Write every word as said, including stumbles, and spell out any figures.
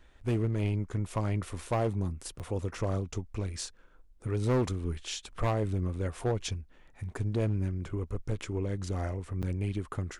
They remained confined for five months before the trial took place, the result of which deprived them of their fortune and condemned them to a perpetual exile from their native country.